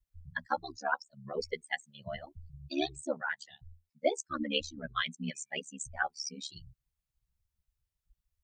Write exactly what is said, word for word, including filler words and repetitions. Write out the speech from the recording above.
a couple drops of roasted sesame oil, and sriracha. This combination reminds me of spicy scallop sushi.